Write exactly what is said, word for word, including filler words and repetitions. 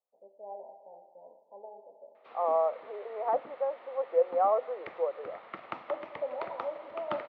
我的家两三天，他弄这个。呃，你你还记得师傅姐你要自己做这个？怎么好像是这样？